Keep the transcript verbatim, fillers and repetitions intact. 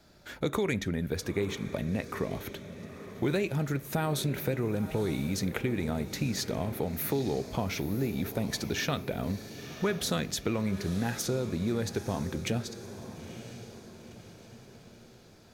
According to an investigation by Netcraft, with eight hundred thousand federal employees, including I T staff, on full or partial leave thanks to the shutdown, websites belonging to NASA, the U S Department of Justice,